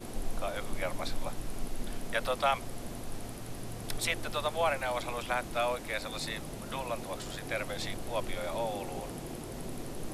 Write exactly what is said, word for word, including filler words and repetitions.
joku kermasilla. Ja tota, sitten tota vuorineuvos halusi lähettää oikein sellaisia dullantuoksuisia terveisiä Kuopioon ja Ouluun.